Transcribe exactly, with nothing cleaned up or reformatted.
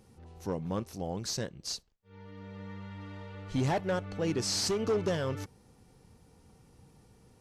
for a month-long sentence. He had not played a single down